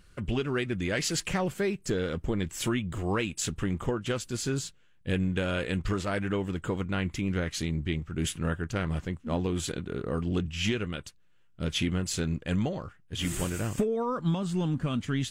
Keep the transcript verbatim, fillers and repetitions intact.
obliterated the ISIS caliphate, uh, appointed three great Supreme Court justices, and uh, and presided over the COVID nineteen vaccine being produced in record time. I think all those are legitimate achievements and, and more, as you pointed out. Four Muslim countries,